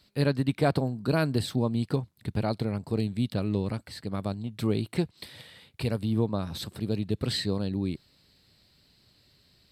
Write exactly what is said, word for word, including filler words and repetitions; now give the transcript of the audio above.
era dedicato a un grande suo amico, che peraltro era ancora in vita allora, che si chiamava Nick Drake, che era vivo ma soffriva di depressione. Lui